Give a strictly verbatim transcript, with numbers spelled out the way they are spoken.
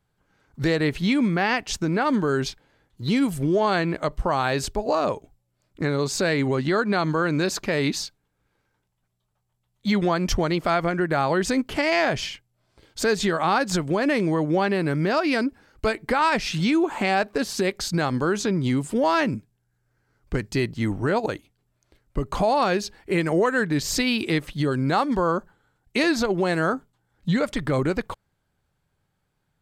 that if you match the numbers, you've won a prize below. And it'll say, well, your number in this case, you won twenty-five hundred dollars in cash. Says your odds of winning were one in a million, but gosh, you had the six numbers and you've won. But did you really? Because in order to see if your number is a winner, you have to go to the